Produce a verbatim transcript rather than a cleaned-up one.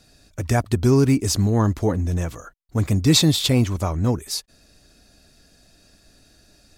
Adaptability is more important than ever. When conditions change without notice,